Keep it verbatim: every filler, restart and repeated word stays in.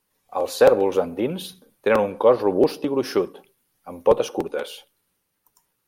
Els cérvols andins tenen un cos robust i gruixut, amb potes curtes.